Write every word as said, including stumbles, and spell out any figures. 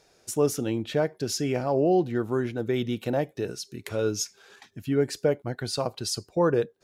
listening, check to see how old your version of A D Connect is, because if you expect Microsoft to support it,